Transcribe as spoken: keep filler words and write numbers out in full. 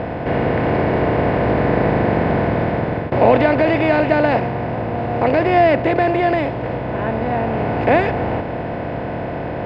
और जी अंकल जी की हाल चाल है? अंकल जी इत्थे पैंदियां ने?